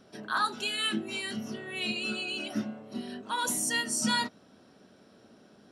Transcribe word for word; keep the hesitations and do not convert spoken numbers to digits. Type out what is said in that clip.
I'll give you three. Oh, since I